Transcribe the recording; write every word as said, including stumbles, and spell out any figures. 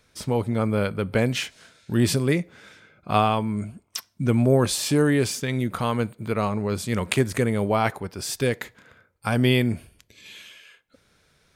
smoking on the, the bench recently. Um, the more serious thing you commented on was, you know, kids getting a whack with a stick. I mean,